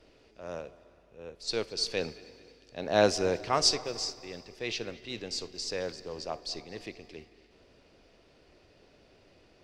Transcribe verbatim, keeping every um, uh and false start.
uh, uh, surface film. And as a consequence, the interfacial impedance of the cells goes up significantly.